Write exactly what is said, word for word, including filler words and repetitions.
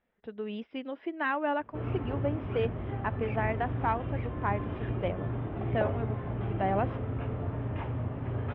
tudo isso e no final ela conseguiu vencer, apesar da falta do pai do filho dela. Então eu vou convidar ela.